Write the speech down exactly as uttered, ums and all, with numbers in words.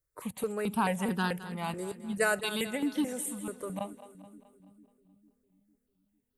Kurtulmayı tercih ederdim yani. Mücadele ederim ki hırsızlıktan.